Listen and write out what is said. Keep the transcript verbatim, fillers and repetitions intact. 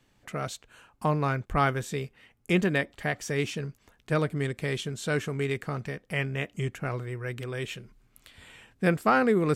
trust, online privacy, internet taxation, telecommunications, social media content, and net neutrality regulation. Then finally, we'll